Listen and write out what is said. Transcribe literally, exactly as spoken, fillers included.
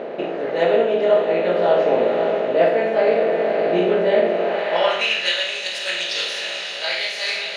The revenue nature of items are shown. Left hand side represents all the revenue expenditures. Right hand side